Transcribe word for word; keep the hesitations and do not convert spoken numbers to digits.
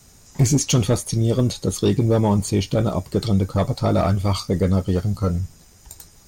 Es ist schon faszinierend, dass Regenwürmer und Seesteine abgetrennte Körperteile einfach regenerieren können.